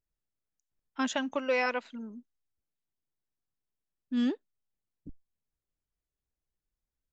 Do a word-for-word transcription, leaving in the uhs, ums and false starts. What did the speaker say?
عشان كله يعرف الم... مم؟